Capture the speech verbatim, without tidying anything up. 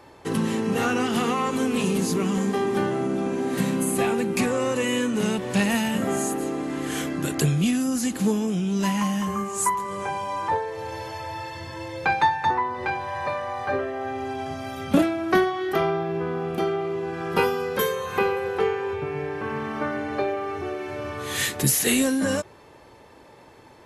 Not a harmony's wrong, sounded good in the past, but the music won't last. To say I love